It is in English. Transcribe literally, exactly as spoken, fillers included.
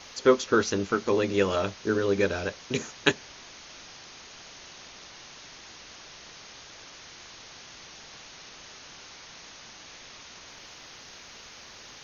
spokesperson for Caligula. You're really good at it.